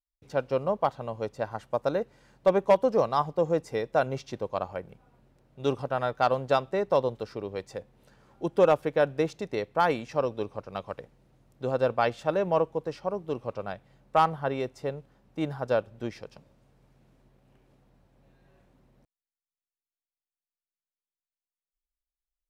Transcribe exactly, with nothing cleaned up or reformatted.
চিকিৎসার জন্য পাঠানো হয়েছে হাসপাতালে, তবে কতজন আহত হয়েছে তা নিশ্চিত করা হয়নি। দুর্ঘটনার কারণ জানতে তদন্ত শুরু হয়েছে। উত্তর আফ্রিকার দেশটিতে প্রায়ই সড়ক দুর্ঘটনা ঘটে। দু হাজার বাইশ সালে মরক্কোতে সড়ক দুর্ঘটনায় প্রাণ হারিয়েছেন তিন হাজার দুইশো জন।